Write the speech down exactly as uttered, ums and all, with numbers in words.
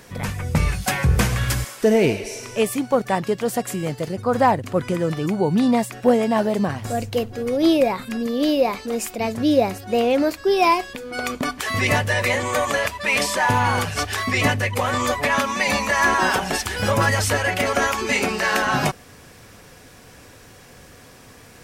tres. Es importante otros accidentes recordar, porque donde hubo minas pueden haber más. Porque tu vida, mi vida, nuestras vidas debemos cuidar. Fíjate bien dónde pisas, fíjate cuando caminas, no vaya a ser que una mina